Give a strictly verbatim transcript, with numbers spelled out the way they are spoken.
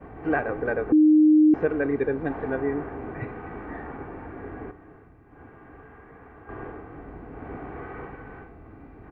Claro, claro. Hacerla literalmente en avión.